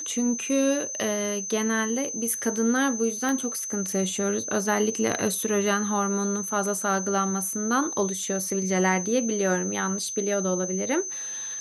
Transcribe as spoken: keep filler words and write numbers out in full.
Çünkü e, genelde biz kadınlar bu yüzden çok sıkıntı yaşıyoruz. Özellikle östrojen hormonunun fazla salgılanmasından oluşuyor sivilceler diye biliyorum. Yanlış biliyor da olabilirim.